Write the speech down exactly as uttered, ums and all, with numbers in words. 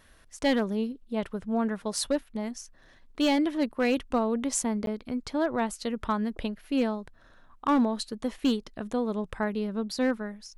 Steadily, yet with wonderful swiftness, the end of the great bow descended until it rested upon the pink field, almost at the feet of the little party of observers.